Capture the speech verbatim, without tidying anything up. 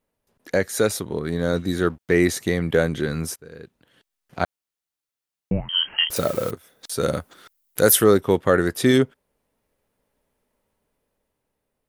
accessible. You know, these are base game dungeons that I out of. So that's a really cool part of it too.